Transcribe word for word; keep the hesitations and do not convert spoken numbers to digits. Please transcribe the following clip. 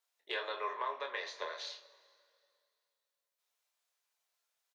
I a la normal de mestres.